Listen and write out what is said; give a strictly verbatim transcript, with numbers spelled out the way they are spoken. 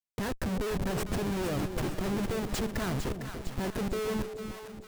Tak był bezcenny, tak był ciekawy, tak był